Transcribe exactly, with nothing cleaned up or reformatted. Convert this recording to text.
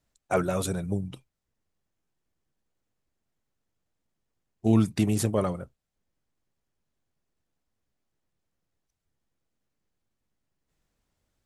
hablados en el mundo. Ultimísima palabra.